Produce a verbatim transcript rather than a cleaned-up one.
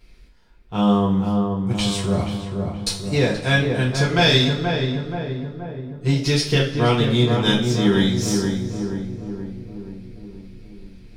Um, um, which is rough, rough, rough. Yeah, and, yeah, and to and, me, and me, and me, and me, he just kept he just running kept in running in that series. series.